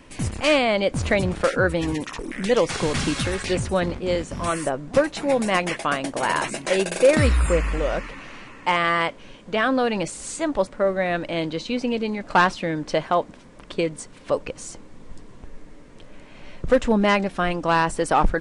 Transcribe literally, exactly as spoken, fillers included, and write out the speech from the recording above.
And it's training for Irving middle school teachers. This one is on the virtual magnifying glass. A very quick look at downloading a simple program and just using it in your classroom to help kids focus. Virtual magnifying glass is offered